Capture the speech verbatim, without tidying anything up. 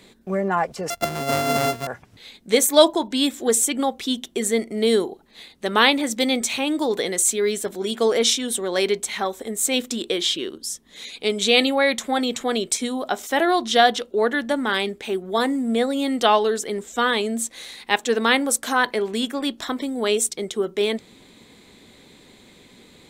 We're not just over. This local beef with Signal Peak isn't new. The mine has been entangled in a series of legal issues related to health and safety issues. In January twenty twenty-two, a federal judge ordered the mine pay one million dollars in fines after the mine was caught illegally pumping waste into abandoned